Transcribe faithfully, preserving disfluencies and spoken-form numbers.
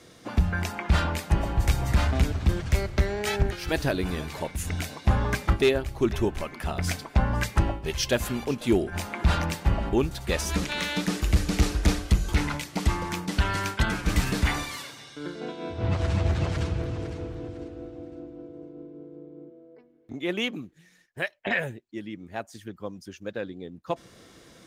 Schmetterlinge im Kopf. Der Kulturpodcast. Mit Steffen und Jo. Und Gästen. Ihr Lieben, ihr Lieben, herzlich willkommen zu Schmetterlinge im Kopf.